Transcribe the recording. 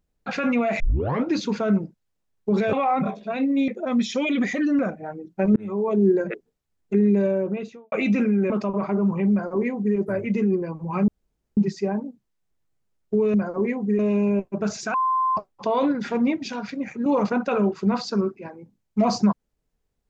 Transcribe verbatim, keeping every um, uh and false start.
فني واحد مهندس وفني. وطبعا الفني يبقى مش هو اللي بيحل، لا يعني الفني هو ال ال- ماشي، هو ايد ال- طبعا حاجه مهمه قوي، وبيبقى ايد المهندس يعني مهمه قوي. بس ساعات الابطال الفنيين مش عارفين يحلوها. فانت لو في نفس ال- يعني مصنع